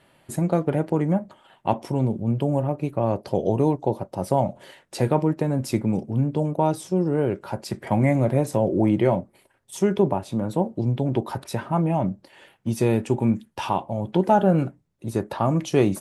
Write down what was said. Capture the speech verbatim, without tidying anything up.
생각을 해버리면 앞으로는 운동을 하기가 더 어려울 것 같아서 제가 볼 때는 지금은 운동과 술을 같이 병행을 해서 오히려 술도 마시면서 운동도 같이 하면 이제 조금 다, 어, 또 다른 이제 다음 주에